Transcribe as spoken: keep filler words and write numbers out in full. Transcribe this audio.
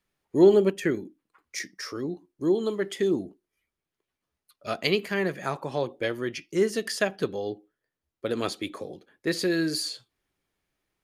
Rule number two. Tr- true? Rule number two. Uh, any kind of alcoholic beverage is acceptable, but it must be cold. This is